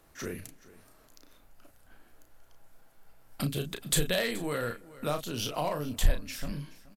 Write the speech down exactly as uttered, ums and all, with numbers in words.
And today we're, that is our intention